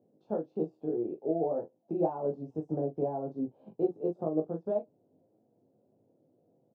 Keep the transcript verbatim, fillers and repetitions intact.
church history or theology, systematic theology. It's it's from the perspective